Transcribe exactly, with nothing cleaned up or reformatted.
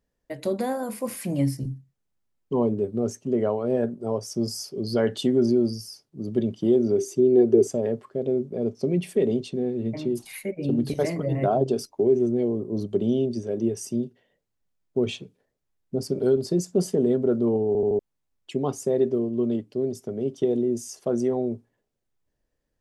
É toda fofinha, assim. Olha, nossa, que legal. É, nossa, os, os artigos e os, os brinquedos, assim, né, dessa época era, era totalmente diferente, né? A É muito gente tinha muito diferente, mais verdade. qualidade as coisas, né? o- Os, brindes ali, assim. Poxa, nossa, eu não sei se você lembra do... Tinha uma série do Looney Tunes também, que eles faziam